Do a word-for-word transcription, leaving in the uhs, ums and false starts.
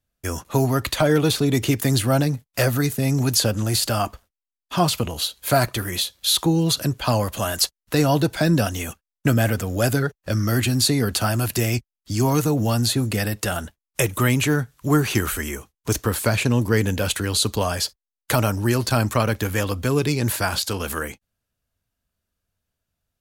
who work tirelessly to keep things running, everything would suddenly stop. Hospitals, factories, schools, and power plants, they all depend on you. No matter the weather, emergency, or time of day, you're the ones who get it done. At Grainger, we're here for you with professional-grade industrial supplies. Count on real-time product availability and fast delivery.